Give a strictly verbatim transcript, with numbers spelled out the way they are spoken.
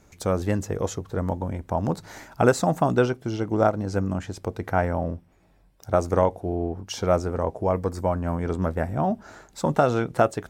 coraz więcej osób, które mogą jej pomóc, ale są founderzy, którzy regularnie ze mną się spotykają raz w roku, trzy razy w roku, albo dzwonią i rozmawiają. Są tacy, tacy